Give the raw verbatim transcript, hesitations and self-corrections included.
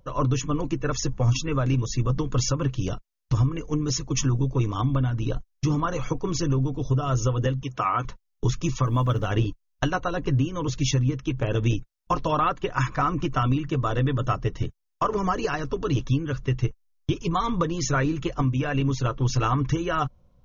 और दुश्मनों की तरफ से पहुंचने वाली मुसीबतों पर सब्र किया तो हमने उनमें से कुछ लोगों को इमाम बना दिया जो हमारे हुक्म से लोगों को खुदा अज़्ज़ा वजल की ताअत, उसकी फर्माबरदारी, अल्लाह ताला के दीन और उसकी शरीयत की पैरवी और तौरात के अहकाम की तामील के बारे में बताते थे और वो हमारी आयतों पर यकीन रखते थे। ये इमाम बनी इसराइल के अंबिया अलैहिमुस्सलातु वस्सलाम थे या